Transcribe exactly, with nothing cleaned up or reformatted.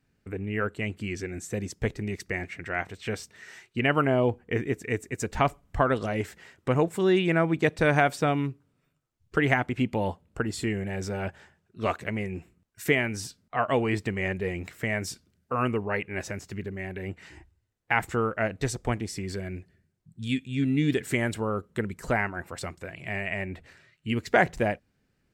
the New York Yankees, and instead he's picked in the expansion draft. It's just, you never know. It, it's it's it's a tough part of life, but hopefully, you know, we get to have some pretty happy people pretty soon. As a look, I mean, fans are always demanding. Fans earn the right, in a sense, to be demanding. After a disappointing season, you you knew that fans were going to be clamoring for something, and, and you expect that